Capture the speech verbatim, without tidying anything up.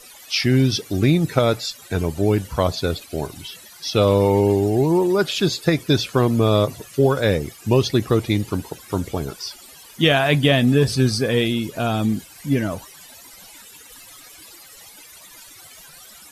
Choose lean cuts and avoid processed forms. So let's just take this from uh, four A, mostly protein from from plants. Yeah, again, this is a, um, you know,